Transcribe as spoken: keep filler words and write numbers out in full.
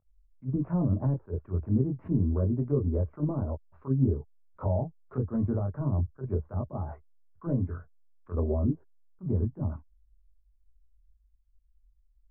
You can count on access to a committed team ready to go the extra mile for you. Call, click Grainger dot com, or just stop by. Grainger, for the ones who get it done.